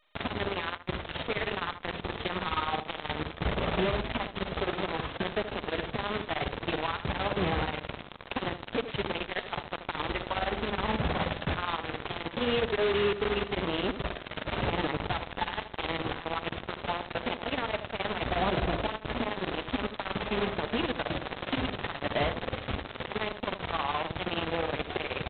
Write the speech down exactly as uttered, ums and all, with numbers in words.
in the office, shared an office with Jim Hall, and really kept him sort of little snippets of wisdom that you walk out and you're like, kind of hits you later how profound it was, you know. Um, and he really believed in me, and I felt that, and I wanted to perform with him. You know, that plan, like I wanted to perform for him, and it came from him, so he was a huge part of it. And I told Paul, I mean, what do I say?